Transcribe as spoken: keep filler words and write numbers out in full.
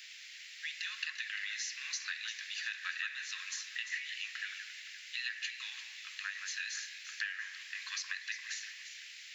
Retail categories most likely to be hurt by Amazon's mainly include electrical, appliances, apparel, and cosmetics.